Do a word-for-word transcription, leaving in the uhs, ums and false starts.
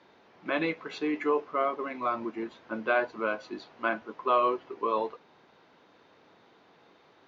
Many procedural programming languages and databases make the closed world.